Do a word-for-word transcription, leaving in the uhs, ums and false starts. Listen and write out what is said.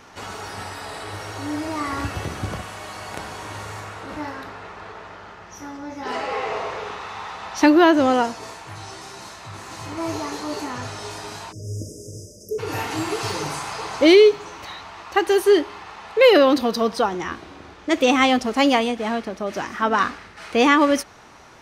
想哭啥？怎么了？我在想哭啥？诶，他这是没有用头头转呀、啊？那等一下用头，他应该等一下会头头转，好吧？等一下会不会？